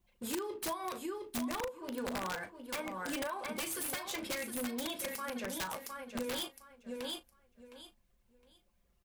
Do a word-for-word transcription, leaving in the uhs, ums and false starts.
You don't, you don't know who you are. Who you and, are. you know, and this ascension period, you need to find yourself. You need, you need, you need.